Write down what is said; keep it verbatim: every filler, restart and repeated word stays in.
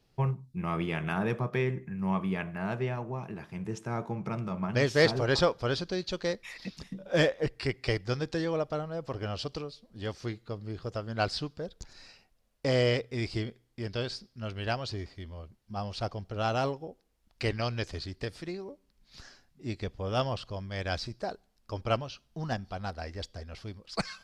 No había nada de papel, no había nada de agua, la gente estaba comprando a mano ¿Ves? ¿Ves? Por salva. eso, por eso te he dicho que, eh, que, que ¿dónde te llegó la paranoia? Porque nosotros, yo fui con mi hijo también al súper eh, y dije, y entonces nos miramos y dijimos, vamos a comprar algo que no necesite frío y que podamos comer así tal. Compramos una empanada y ya está, y nos fuimos.